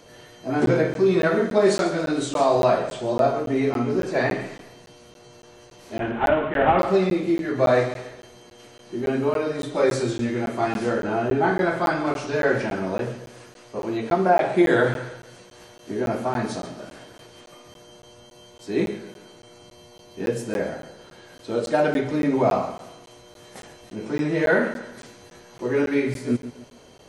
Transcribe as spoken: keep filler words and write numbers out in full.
And I'm going to clean every place I'm going to install lights. Well, that would be under the tank. And I don't care how clean you keep your bike, you're going to go into these places and you're going to find dirt. Now, you're not going to find much there generally, but when you come back here, you're going to find something. See? It's there. So it's got to be cleaned well. And clean here. We're going to be